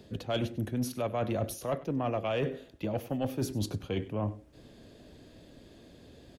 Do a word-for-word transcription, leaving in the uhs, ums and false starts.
beteiligten Künstler war die abstrakte Malerei, die auch vom Orphismus geprägt war.